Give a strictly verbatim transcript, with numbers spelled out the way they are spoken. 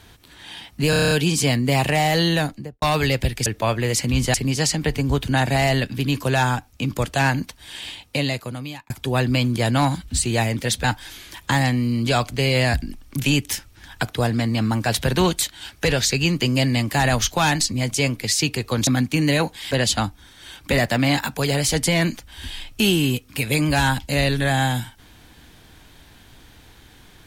d'origen, d'arrel de poble, perquè el poble de Senija, Senija sempre ha tingut una arrel vinícola important. En l'economia actualment ja no, si ja entres en lloc de dit, actualment n'hi ha mancals perduts, però seguint tinguent encara uns quants, n'hi ha gent que sí que consum mantindreu per això, per a també apoyar a aquesta gent i que venga el...